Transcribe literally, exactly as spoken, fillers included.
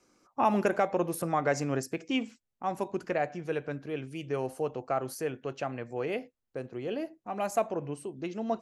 Am încărcat produsul în magazinul respectiv, am făcut creativele pentru el, video, foto, carusel, tot ce am nevoie pentru ele, am lansat produsul, deci nu mă